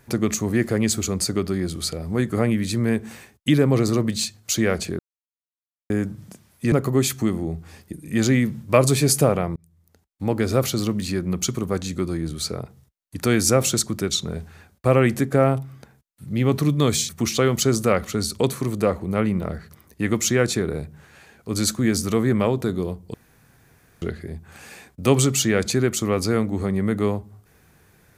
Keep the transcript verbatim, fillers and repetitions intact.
tego człowieka niesłyszącego do Jezusa. Moi kochani, widzimy, ile może zrobić przyjaciel. Jest na kogoś wpływu. Jeżeli bardzo się staram, mogę zawsze zrobić jedno, przyprowadzić go do Jezusa. I to jest zawsze skuteczne. Paralityka, mimo trudności, wpuszczają przez dach, przez otwór w dachu, na linach. Jego przyjaciele. Odzyskuje zdrowie, mało tego, grzechy. Dobrzy przyjaciele przyprowadzają głuchoniemego